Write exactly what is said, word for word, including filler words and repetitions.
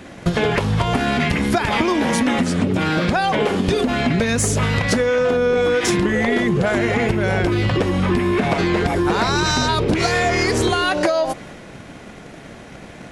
Fat blues music. How you misjudge me, baby? I